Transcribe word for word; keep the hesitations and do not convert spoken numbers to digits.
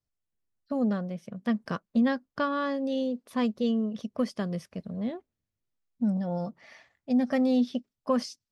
そうなんですよ。なんか、田舎に最近引っ越したんですけどね。あの、田舎に引っ越し